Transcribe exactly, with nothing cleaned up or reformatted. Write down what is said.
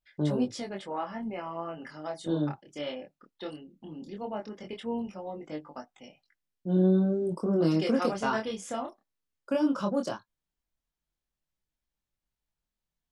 음, 종이책을 좋아하면 가가지고 아, 음, 이제 좀 음, 읽어봐도 되게 좋은 경험이 될 것 같아. 음, 그러네. 어떻게 가볼 그렇겠다. 생각이 있어? 그래, 한번 가보자.